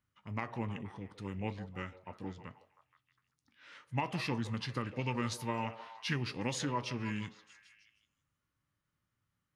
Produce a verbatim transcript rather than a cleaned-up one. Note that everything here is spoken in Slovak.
a nakloní ucho k tvojej modlitbe a prosbe. V Matúšovi sme čítali podobenstva, či už o rozsievačovi,